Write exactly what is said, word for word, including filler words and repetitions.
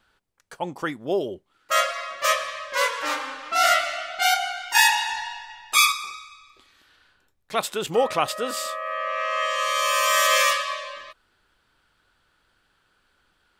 concrete wall. Clusters, more clusters.